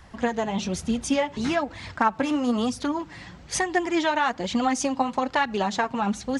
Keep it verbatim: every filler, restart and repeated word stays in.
Încredere în justiție. Eu, ca prim-ministru, sunt îngrijorată și nu mă simt confortabilă, așa cum am spus.